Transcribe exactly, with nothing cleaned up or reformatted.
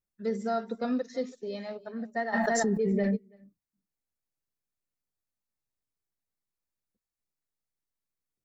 بالظبط، وكمان بتخس يعني، وكمان بتساعد على الحرق اقسم جدا. بالله.